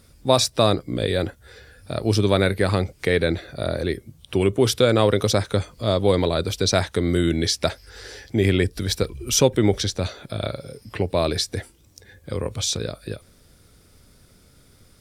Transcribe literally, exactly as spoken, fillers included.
vastaan meidän uusiutuvan energiahankkeiden, eli tuulipuistojen, aurinkosähkövoimalaitosten sähkön myynnistä, niihin liittyvistä sopimuksista globaalisti Euroopassa ja, ja